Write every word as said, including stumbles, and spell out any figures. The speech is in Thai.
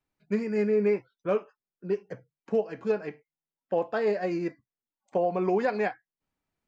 นี่นี่นี่นี่แล้วนี่ไอ้พวกไอ้เพื่อนไอ้โปเต้ไอ้โฟมันรู้ยังเนี่ย